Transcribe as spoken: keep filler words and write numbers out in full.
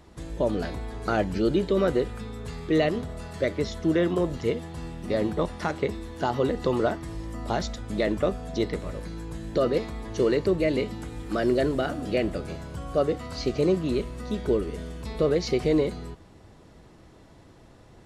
কম লাগে। আর যদি তোমাদের প্ল্যান প্যাকেজ ট্যুরের মধ্যে গ্যাংটক থাকে তাহলে তোমরা ফার্স্ট গ্যাংটক যেতে পারো। তবে চলে তো গেলে মানগান বা গ্যাংটকে, তবে সেখানে গিয়ে কি করবে? তবে সেখানে